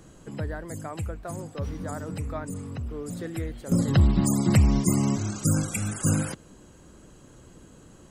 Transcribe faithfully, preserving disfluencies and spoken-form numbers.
बाजार में काम करता हूँ, तो अभी जा रहा हूँ दुकान, तो चलिए चलते हैं।